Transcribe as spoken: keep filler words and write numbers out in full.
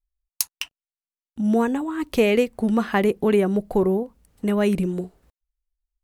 Mwana wa kerĩ kuuma harĩ ũrĩa mũkũrũ nĩ Wairimũ.